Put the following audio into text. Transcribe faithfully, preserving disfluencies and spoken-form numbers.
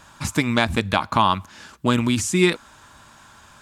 fasting method dot com. When we see it